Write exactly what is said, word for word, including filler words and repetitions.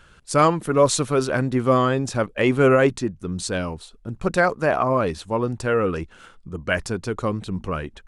Some philosophers and divines have evarated themselves, and put out their eyes voluntarily, the better to contemplate.